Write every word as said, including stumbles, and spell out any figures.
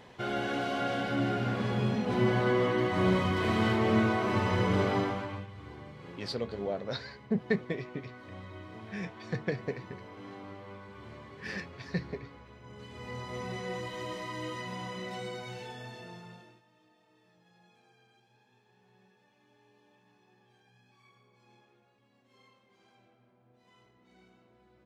Y eso es lo que guarda.